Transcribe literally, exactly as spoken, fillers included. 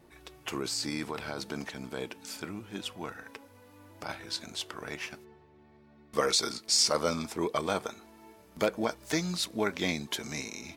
to receive what has been conveyed through His Word by His inspiration. Verses seven through eleven. But what things were gained to me,